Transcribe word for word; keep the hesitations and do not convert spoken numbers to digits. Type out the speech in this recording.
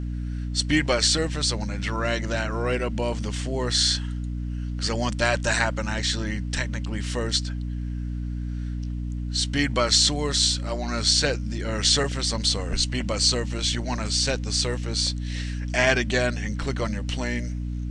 Speed by surface, I want to drag that right above the force, because I want that to happen actually technically first. Speed by source, I want to set the or surface, I'm sorry, speed by surface, you want to set the surface, add again, and click on your plane.